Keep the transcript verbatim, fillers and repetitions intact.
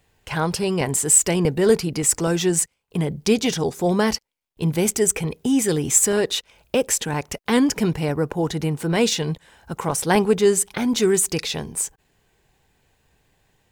Counting and sustainability disclosures in a digital format, investors can easily search, extract and compare reported information across languages and jurisdictions.